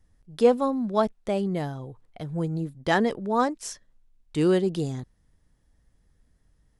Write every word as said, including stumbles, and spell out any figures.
Give them what they know, and when you've done it once, do it again.